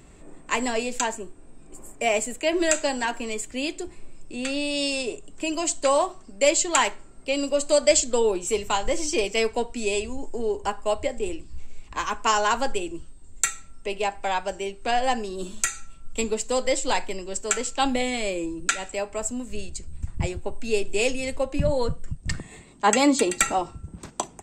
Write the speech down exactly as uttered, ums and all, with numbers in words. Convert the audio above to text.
Aí não, aí ele fala assim, é, se inscreva no meu canal quem não é inscrito. E quem gostou, deixa o like. Quem não gostou, deixa dois. Ele fala desse jeito. Aí eu copiei o, o, a cópia dele. A, a palavra dele. Peguei a palavra dele para mim. Quem gostou, deixa o like. Quem não gostou, deixa também. E até o próximo vídeo. Aí eu copiei dele e ele copiou outro. Tá vendo, gente? Ó.